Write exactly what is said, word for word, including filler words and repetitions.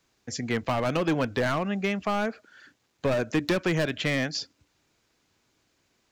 in Game Five. I know they went down in Game Five, but they definitely had a chance.